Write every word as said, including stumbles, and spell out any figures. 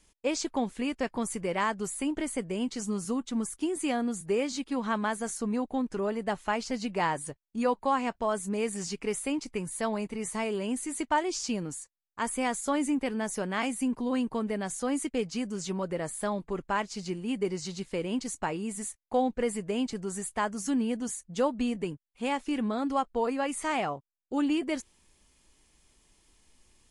Este conflito é considerado sem precedentes nos últimos quinze anos desde que o Hamas assumiu o controle da faixa de Gaza, e ocorre após meses de crescente tensão entre israelenses e palestinos. As reações internacionais incluem condenações e pedidos de moderação por parte de líderes de diferentes países, com o presidente dos Estados Unidos, Joe Biden, reafirmando o apoio a Israel. O líder